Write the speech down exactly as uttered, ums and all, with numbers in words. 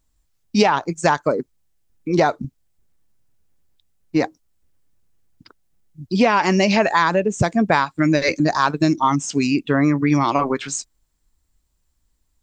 Yeah, exactly. Yep. Yeah. Yeah, and they had added a second bathroom. They, they added an ensuite during a remodel, which was